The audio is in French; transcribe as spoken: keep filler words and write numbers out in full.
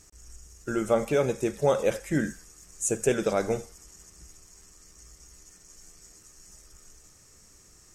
Le vainqueur n'était point Hercule, c'était le dragon.